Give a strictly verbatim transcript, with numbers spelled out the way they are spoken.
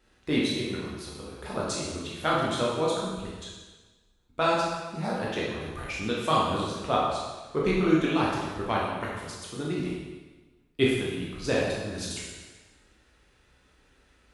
Dave's ignorance of the colour tea in which he found himself was complete. But he had a general impression that farmers as a class were people who delighted in providing breakfasts for the needy, if the needy possessed the necessary.